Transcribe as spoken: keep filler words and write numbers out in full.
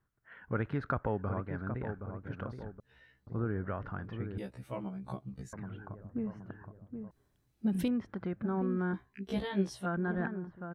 Och det kan ju skapa obehag även det, obehag, förstås. Och då är det ju bra att ha en trygghet i form av en kompis. Just det. Men finns det typ någon gräns för när det,